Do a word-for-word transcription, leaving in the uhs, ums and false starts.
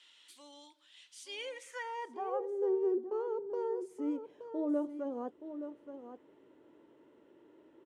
Fou, si ces dames ne veulent pas passer, on leur fera, on leur fera.